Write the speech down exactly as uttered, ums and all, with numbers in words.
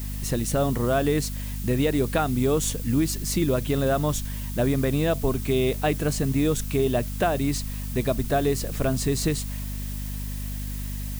especializado en rurales de Diario Cambios, Luis Silva, a quien le damos la bienvenida porque hay trascendidos que Lactaris de capitales franceses